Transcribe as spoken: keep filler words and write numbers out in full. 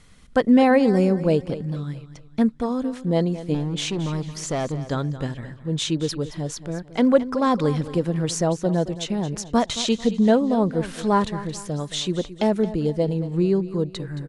But Mary lay awake at night and thought of many things she might have said and done better when she was with Hesper, and would gladly have given herself another chance, but she could no longer flatter herself she would ever be of any real good to her.